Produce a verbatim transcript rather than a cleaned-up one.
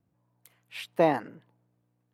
Stern